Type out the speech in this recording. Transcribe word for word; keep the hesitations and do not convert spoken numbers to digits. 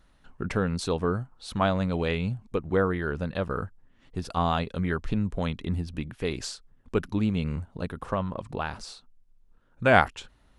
returned Silver, smiling away, but warier than ever, his eye a mere pinpoint in his big face, but gleaming like a crumb of glass. "That,"